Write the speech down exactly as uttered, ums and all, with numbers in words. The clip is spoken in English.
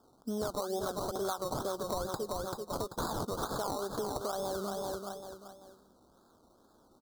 Never woman had love so devoted, to passionate stars in Israel.